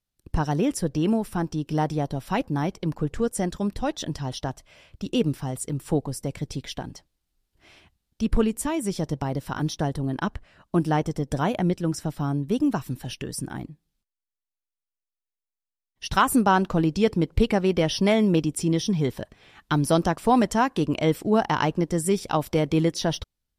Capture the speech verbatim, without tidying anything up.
Parallel zur Demo fand die Gladiator Fight Night im Kulturzentrum Teutschenthal statt, die ebenfalls im Fokus der Kritik stand. Die Polizei sicherte beide Veranstaltungen ab und leitete drei Ermittlungsverfahren wegen Waffenverstößen ein. Straßenbahn kollidiert mit P K W der schnellen medizinischen Hilfe. Am Sonntagvormittag gegen elf Uhr ereignete sich auf der Delitzscher Straße